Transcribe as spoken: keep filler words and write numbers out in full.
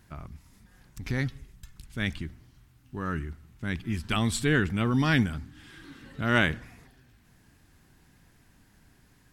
Um, okay? Thank you. Where are you? Thank you. He's downstairs. Never mind then. All right.